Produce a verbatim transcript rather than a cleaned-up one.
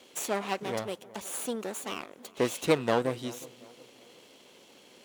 so hard not yeah. to make a single sound. Does Tim know that he's